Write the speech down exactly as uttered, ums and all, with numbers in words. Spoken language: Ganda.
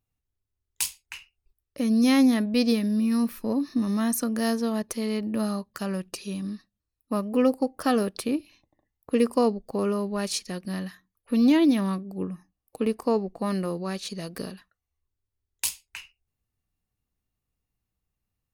Ennyaanya bbiri emmyufu mu maaso gaazo wateereddwawo kkaloti emu. Waggulu ku kkaloti kuliko obukoola obwa kiragala. Ku nnyaanya waggulu kuliko obukondo obwa kiragala.